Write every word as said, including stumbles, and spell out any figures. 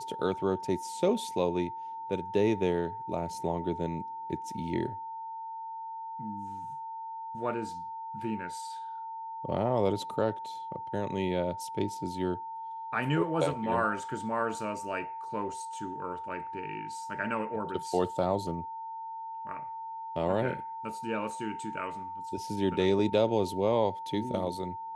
to Earth rotates so slowly that a day there lasts longer than its year? What is Venus? Wow, that is correct. Apparently, uh, space is your I knew it wasn't fourth here. Mars because Mars has like close to Earth-like days. Like I know it Up to orbits. four thousand. Wow. All Okay. right. Let's yeah, let's do it two thousand. That's a This is your bit of daily double as well, ooh. two thousand.